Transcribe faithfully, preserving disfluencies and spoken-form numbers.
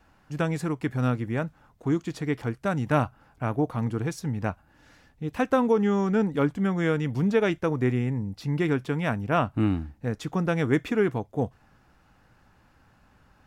민주당이 새롭게 변화하기 위한 고육지책의 결단이다라고 강조를 했습니다. 이 탈당 권유는 열두 명 의원이 문제가 있다고 내린 징계 결정이 아니라 음. 예, 집권당의 외피를 벗고